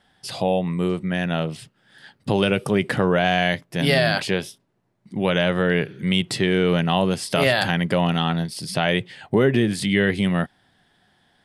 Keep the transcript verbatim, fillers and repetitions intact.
this whole movement of politically correct and yeah. just whatever, Me Too and all this stuff yeah. kind of going on in society. Where does your humor